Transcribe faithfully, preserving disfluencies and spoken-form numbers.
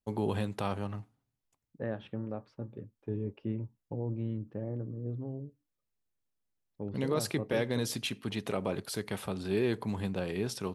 Algo rentável, né? É, acho que não dá pra saber. Teria que ou alguém interno mesmo, ou O sei lá, negócio que só ter. pega nesse tipo de trabalho que você quer fazer, como renda extra, ou